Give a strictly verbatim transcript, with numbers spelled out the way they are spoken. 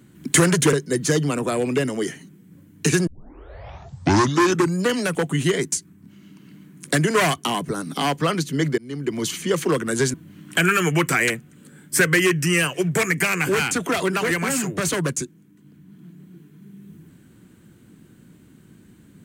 twenty twenty na judge man kwa wom den no ye may the name na koku hear it. And you know our, our plan our plan is to make the name the most fearful organization. I don't know about that. Say be ye dia o bon Ghana ha what kura na person obeti